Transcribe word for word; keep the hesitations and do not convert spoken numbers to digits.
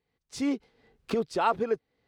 ছিঃ, কেউ চা ফেলে